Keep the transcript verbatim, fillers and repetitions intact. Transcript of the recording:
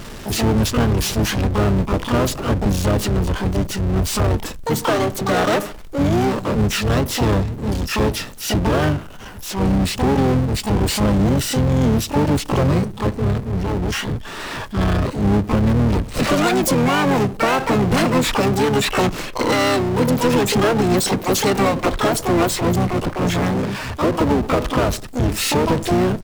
Если вы еще не слушали данный подкаст, обязательно заходите на сайт история тебя точка эр эф и начинайте изучать себя, свою историю, историю своей семьи, историю страны, как мы уже выше э, и упомянули. Позвоните мамам, папам, бабушкам, дедушкам. Э, будем тоже очень рады, если после этого подкаста у вас возникло такое желание. Это был подкаст. И все-таки